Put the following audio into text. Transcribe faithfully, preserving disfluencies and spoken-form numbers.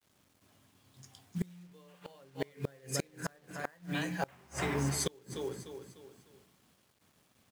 We were all made by the same hand and we have the same soul. soul, soul, soul, soul.